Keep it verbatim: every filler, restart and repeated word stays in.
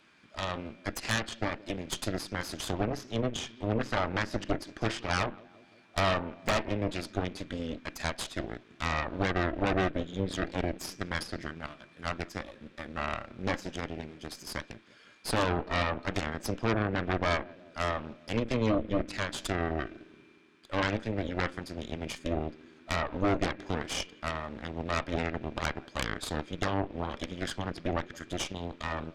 um, attach that image to this message. So when this image, when this uh, message gets pushed out, um, that image is going to be attached to it, uh, whether whether the user edits the message or not. And I'll get to uh, message editing in just a second. So um, again, it's important to remember that um, anything you, you attach to, or anything that you reference in the image field, uh, will get pushed um, and will not be editable by the player. So if you don't want, if you just want it to be like a traditional um,